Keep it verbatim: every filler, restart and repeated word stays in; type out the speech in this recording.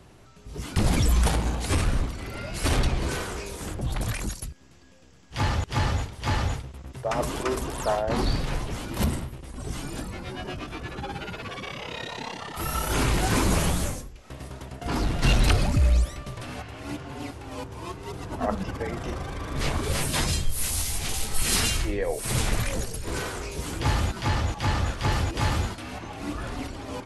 Tahap perutusan. Activated. Kill.